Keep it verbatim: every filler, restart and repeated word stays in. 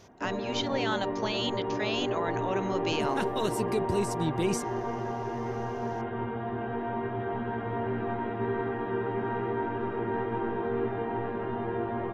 I'm usually on a plane, a train, or an automobile. Oh, it's a good place to be based.